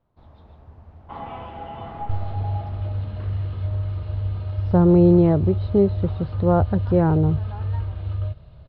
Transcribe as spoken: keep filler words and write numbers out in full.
Самые необычные существа океана.